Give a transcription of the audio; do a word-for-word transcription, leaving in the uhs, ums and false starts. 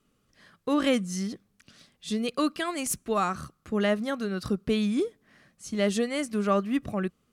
aurait dit « Je n'ai aucun espoir pour l'avenir de notre pays si la jeunesse d'aujourd'hui prend le